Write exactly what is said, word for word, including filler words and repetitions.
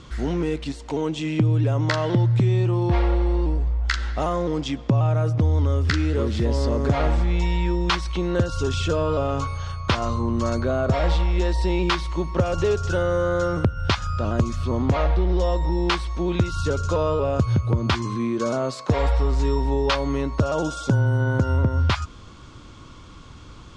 Fume que esconde olha maloqueiro, aonde para as dona vira. Hoje é só grave e uísque nessa chola. Carro na garagem é sem risco pra Detran. Tá inflamado, logo os polícia cola. Quando virar as costas eu vou aumentar o som.